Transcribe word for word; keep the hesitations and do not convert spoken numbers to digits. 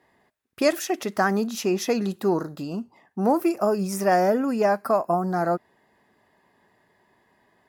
Pierwsze czytanie dzisiejszej liturgii mówi o Izraelu jako o narodzie